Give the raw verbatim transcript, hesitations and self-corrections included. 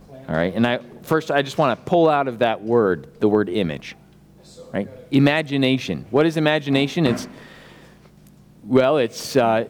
All right, and I first I just want to pull out of that word the word image. Right? Imagination. What is imagination? It's well, it's uh,